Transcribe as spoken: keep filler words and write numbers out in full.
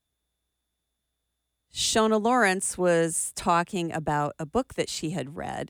Shona Lawrence was talking about a book that she had read,